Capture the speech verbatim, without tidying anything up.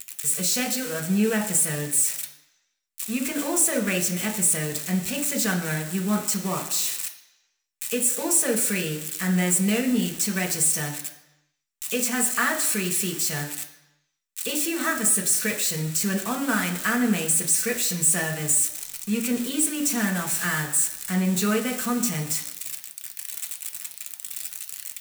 A schedule of new episodes. You can also rate an episode and pick the genre you want to watch. It's also free, and there's no need to register. It has ad-free feature. If you have a subscription to an online anime subscription service, you can easily turn off ads and enjoy their content.